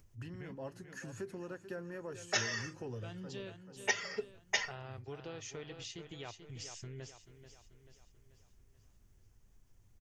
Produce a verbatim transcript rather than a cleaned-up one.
Bilmiyorum, artık külfet olarak gelmeye başlıyor, yük olarak. Bence e, burada şöyle bir şey de yapmışsın. Mesela